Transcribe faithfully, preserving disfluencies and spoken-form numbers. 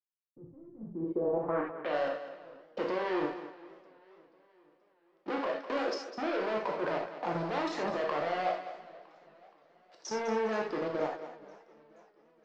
印象に入ったけど、なんか、いや、もうなんかほら、あの、マンションだから、普通になんていうの、ほら、